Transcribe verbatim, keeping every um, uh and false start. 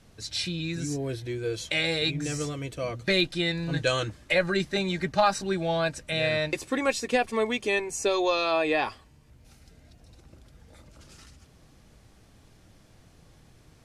It's cheese. You always do this. Eggs. You never let me talk. Bacon. I'm done. Everything you could possibly want, and yeah. It's pretty much the cap to my weekend, so, uh, yeah.